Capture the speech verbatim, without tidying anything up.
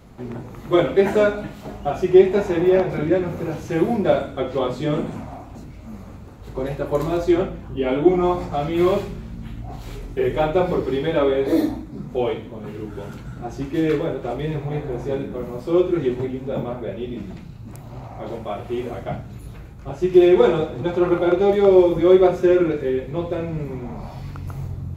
Bueno, esta, así que esta sería en realidad nuestra segunda actuación con esta formación, y algunos amigos eh, cantan por primera vez hoy con el grupo. Así que bueno, también es muy especial para nosotros y es muy lindo además venir y, a compartir acá. Así que bueno, nuestro repertorio de hoy va a ser eh, no tan